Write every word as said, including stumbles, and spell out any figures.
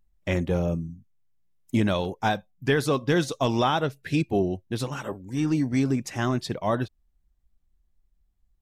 And, um, you know, I, there's a, there's a lot of people, there's a lot of really, really talented artists